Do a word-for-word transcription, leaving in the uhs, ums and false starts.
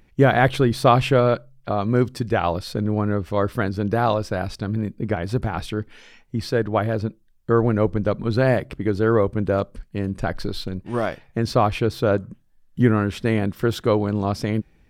Yeah, actually, Sasha uh, moved to Dallas, and one of our friends in Dallas asked him, and the guy's a pastor, he said, why hasn't Erwin opened up Mosaic? Because they're opened up in Texas. And right. And Sasha said, you don't understand, Frisco and Los Angeles